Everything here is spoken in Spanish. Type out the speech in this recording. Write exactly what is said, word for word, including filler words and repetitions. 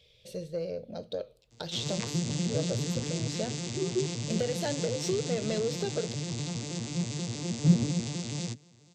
Es de un autor, Ashton, creo que así se pronuncia. Interesante, sí, me, me gusta porque